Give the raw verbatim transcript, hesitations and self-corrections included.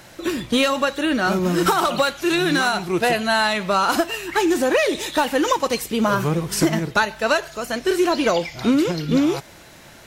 Eu, bătrână? Ah, bătrână! Pe naiba! Hai, năzărâli, că altfel nu mă pot exprima. Vă rog să merg. Parcă văd că o să întârzi la birou.